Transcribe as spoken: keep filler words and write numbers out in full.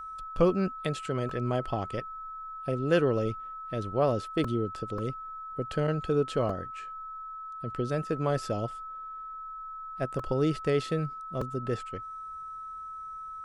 potent instrument in my pocket, I literally, as well as figuratively, returned to the charge, and presented myself at the police station of the district.